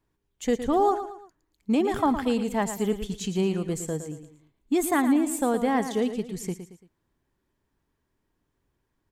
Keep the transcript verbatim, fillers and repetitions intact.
چطور؟ نمیخوام خیلی تصویر پیچیده‌ای رو بسازی. یه صحنه ساده از جایی که دوست